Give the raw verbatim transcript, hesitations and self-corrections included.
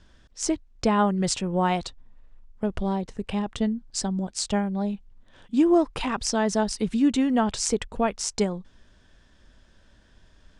"Sit down, Mister Wyatt," replied the captain, somewhat sternly. "You will capsize us if you do not sit quite still."